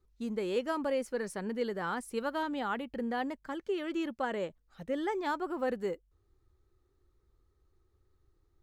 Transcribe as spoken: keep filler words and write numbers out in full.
இந்த ஏகாம்பரேஸ்வரர் சன்னதில தான் சிவகாமி ஆடிட்டு இருந்தான்னு கல்கி எழுதியிருப்பாரே, அதெல்லாம் ஞாபகம் வருது.